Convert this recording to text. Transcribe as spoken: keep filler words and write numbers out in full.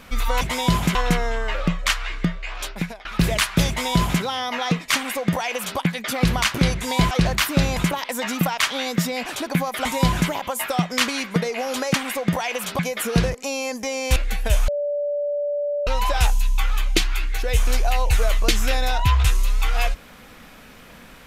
Fuck me, that's ignorant. Limelight, shining so bright, it's about to change my pigment. Like a ten, fly as a G five engine. Looking for a fly ten, rappers starting beef, but they won't make it so bright, it's about to get to the ending. Hilltop, Trey three oh, representer.